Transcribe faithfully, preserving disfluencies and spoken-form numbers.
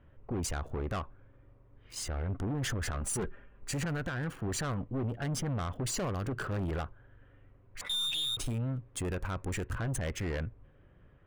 跪下回道：“小人不愿受赏赐，只上到大人府上为您鞍牵马户效劳就可以了。”听觉得他不是贪财之人，